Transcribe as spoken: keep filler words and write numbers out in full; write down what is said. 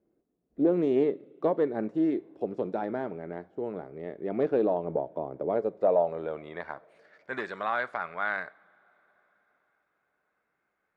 เรื่องนี้ก็เป็นอันที่ผมสนใจมากเหมือนกันนะช่วงหลังนี้ยังไม่เคยลองกันบอกก่อนแต่ว่าจะจะลองเร็วๆนี้นะครับแล้วเดี๋ยวจะมาเล่าให้ฟังว่า